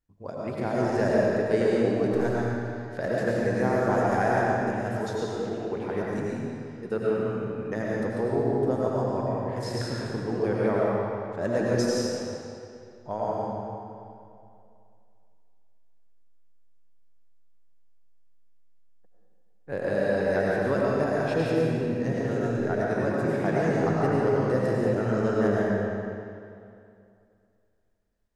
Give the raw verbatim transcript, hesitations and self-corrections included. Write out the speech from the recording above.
وأمريكا عايزة تبين قوتها، فقالت لك نتعب على العالم إنها في وسط الحروب والحاجات دي نقدر نعمل تطور بقى قمر بحيث يختفوا كلهم ويرجعوا. فقال لك بس. اه. آه، يعني في الوقت ده انا شايف ان احنا يعني دلوقتي حاليا عندنا المعدات اللي احنا نقدر نعمل